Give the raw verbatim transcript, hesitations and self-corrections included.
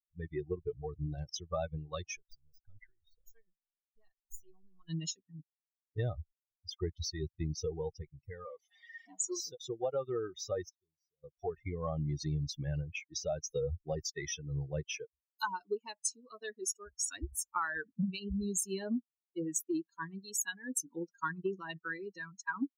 maybe a little bit more than that, surviving lightships in this country. So. Sure. Yeah, it's the only one in Michigan. Yeah, it's great to see it being so well taken care of. Absolutely. So, so what other sites does uh, Port Huron Museums manage besides the light station and the lightship? Uh, we have two other historic sites. Our main museum is the Carnegie Center. It's an old Carnegie library downtown.